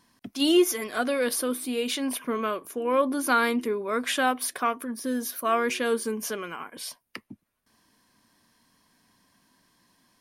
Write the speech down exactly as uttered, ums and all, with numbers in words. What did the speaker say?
These and other associations promote floral design through workshops, conferences, flower shows, and seminars.